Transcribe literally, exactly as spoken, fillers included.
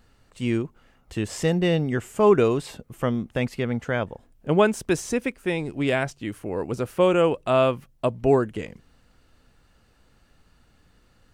you to send in your photos from Thanksgiving travel. And one specific thing we asked you for was a photo of a board game.